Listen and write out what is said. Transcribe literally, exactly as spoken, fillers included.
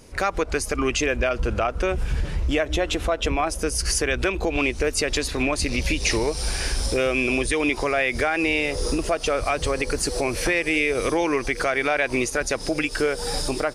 Capătă strălucirea de altă dată, iar ceea ce facem astăzi, să redăm comunității acest frumos edificiu, Muzeul Nicolae Gane, nu face altceva decât să conferi rolul pe care îl are administrația publică în practică.